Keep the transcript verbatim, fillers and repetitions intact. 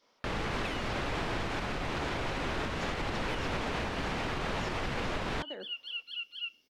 Other